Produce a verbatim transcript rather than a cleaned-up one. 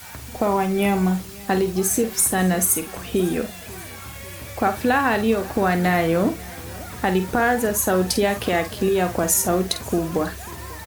kwa wanyama. Alijisifu sana siku hiyo. Kwa furaha aliyokuwa nayo, alipaza sauti yake akilia kwa sauti kubwa.